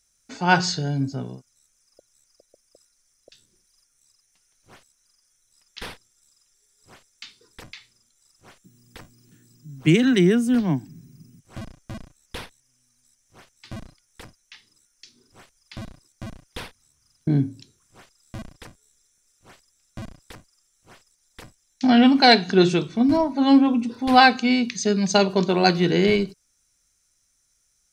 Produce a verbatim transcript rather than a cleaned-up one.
Fashion завод. Beleza, irmão. Hum. Não, eu não quero que criou o jogo. Falou, não, vou fazer um jogo de pular aqui, que você não sabe controlar direito.